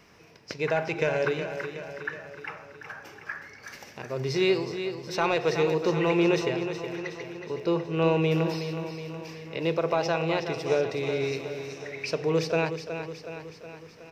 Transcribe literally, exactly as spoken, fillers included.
sekitar tiga hari. Nah, kondisi sama ya bos, utuh no minus ya, utuh no minus. Ini perpasangnya dijual di sepuluh setengah.